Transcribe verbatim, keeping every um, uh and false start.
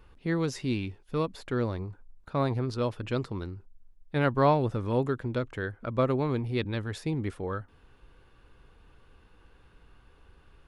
Here was he, Philip Sterling, calling himself a gentleman, in a brawl with a vulgar conductor about a woman he had never seen before.